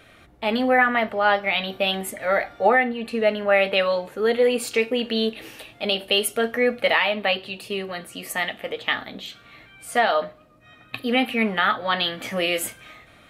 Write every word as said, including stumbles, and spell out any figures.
anywhere on my blog or anything, or, or on YouTube anywhere. They will literally strictly be in a Facebook group that I invite you to once you sign up for the challenge. So even if you're not wanting to lose